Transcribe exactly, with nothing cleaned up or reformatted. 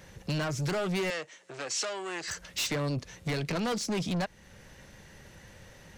na zdrowie wesołych świąt wielkanocnych i na